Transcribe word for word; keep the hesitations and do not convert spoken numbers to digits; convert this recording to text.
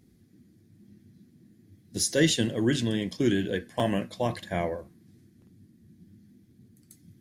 The station originally included a prominent clock tower.